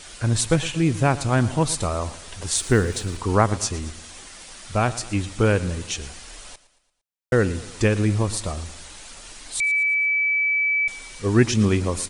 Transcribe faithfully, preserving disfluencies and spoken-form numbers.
and especially that I am hostile to the spirit of gravity. That is bird nature. Verily deadly hostile. Originally hostile.